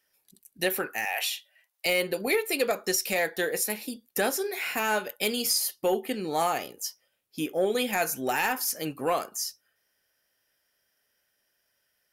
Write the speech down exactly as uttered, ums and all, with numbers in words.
different Ash. And the weird thing about this character is that he doesn't have any spoken lines. He only has laughs and grunts.